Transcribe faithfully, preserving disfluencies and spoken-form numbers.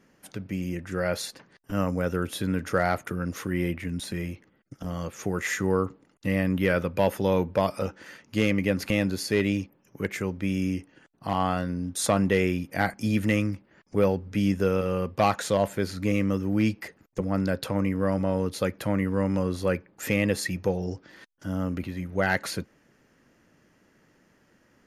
to be addressed, uh, whether it's in the draft or in free agency, uh, for sure. And yeah, the Buffalo bu- uh, game against Kansas City, which will be on Sunday evening, will be the box office game of the week. The one that Tony Romo, it's like Tony Romo's like fantasy bowl, uh, because he whacks it